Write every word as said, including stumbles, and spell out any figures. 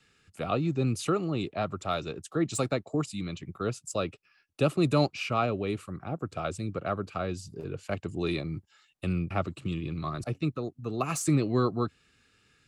value, then certainly advertise it. It's great. Just like that course that you mentioned, Chris. It's like, definitely don't shy away from advertising, but advertise it effectively and and have a community in mind. I think the the last thing that we're we're